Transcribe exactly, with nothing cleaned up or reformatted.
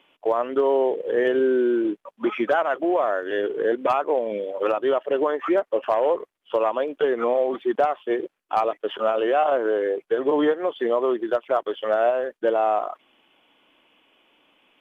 cuando él visitara Cuba, que él va con relativa frecuencia, por favor, solamente no visitase a las personalidades de, del gobierno, sino que visitase a las personalidades de la